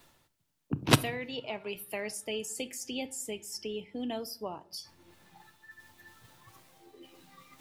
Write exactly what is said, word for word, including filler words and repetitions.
thirty every Thursday, sixty at sixty, who knows what.